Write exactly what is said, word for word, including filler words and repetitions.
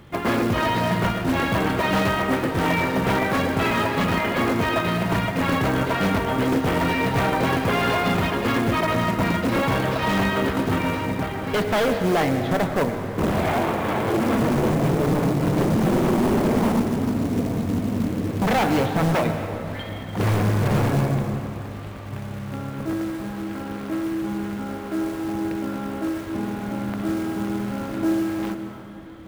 Esta es la emisora joven. Radio Samboy.